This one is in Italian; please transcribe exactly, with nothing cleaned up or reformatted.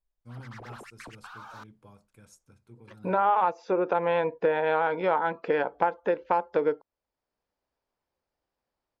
No, non basta solo ascoltare il podcast. Tu cosa ne No, pensi? assolutamente. eh, Io anche, a parte il fatto che